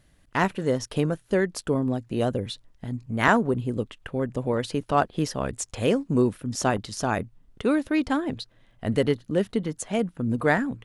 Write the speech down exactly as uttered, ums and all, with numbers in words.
After this came a third storm like the others, and now when he looked toward the horse, he thought he saw its tail move from side to side two or three times, and that it lifted its head from the ground.